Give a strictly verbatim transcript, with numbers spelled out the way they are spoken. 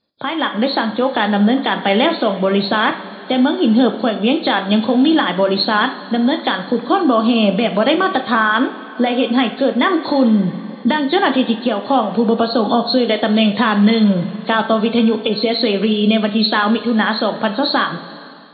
ภายหลังได้สั่งโจการดำเนินการไปแล้วสองบริษัทแต่เมืองหินเหิบแขวงเวียงจันทน์ยังคงมีหลายบริษัทดำเนินการขุดค้นบ่อแห่แบบบ่ได้มาตรฐานและเฮ็ดให้เกิดน้ำขุ่นดังเจ้าหน้าที่ที่เกี่ยวข้องผู้บ่ประสงค์ออกสื่อได้ตำแหน่งท่านหนึ่งกล่าวต่อวิทยุเอเชียเสรีในวันที่ยี่สิบมิถุนายนสองพันยี่สิบสาม